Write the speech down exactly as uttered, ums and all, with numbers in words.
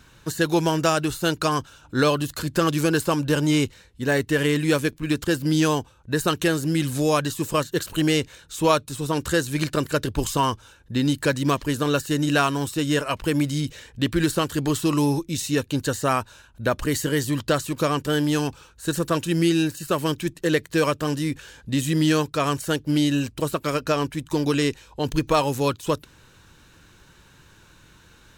Second mandat de cinq ans. Lors du scrutin du vingt décembre dernier, il a été réélu avec plus de treize millions deux cent quinze mille voix des suffrages exprimés, soit soixante-treize virgule trente-quatre pour cent. Denis Kadima, président de la C N I, l'a annoncé hier après-midi depuis le centre Bossolo, ici à Kinshasa. D'après ces résultats, sur quarante et un millions sept cent trente-huit mille six cent vingt-huit électeurs attendus, dix-huit millions quarante-cinq mille trois cent quarante-huit Congolais ont pris part au vote, soit